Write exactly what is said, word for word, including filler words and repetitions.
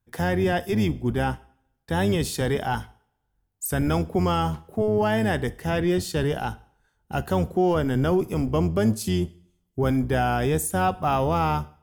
kariya iri guda ta hanyar shari'a, sannan kuma kowa yana da kariyar shari'a akan kowane nau'in bambanci wanda ya saɓa wa